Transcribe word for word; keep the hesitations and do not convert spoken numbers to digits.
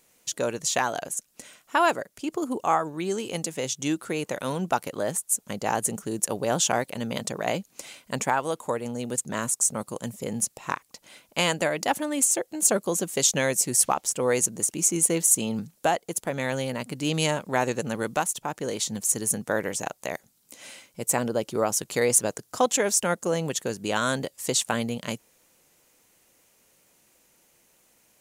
go to the shallows. However, people who are really into fish do create their own bucket lists. My dad's includes a whale shark and a manta ray, and travel accordingly with mask, snorkel, and fins packed. And there are definitely certain circles of fish nerds who swap stories of the species they've seen, but it's primarily in academia rather than the robust population of citizen birders out there. It sounded like you were also curious about the culture of snorkeling, which goes beyond fish finding. I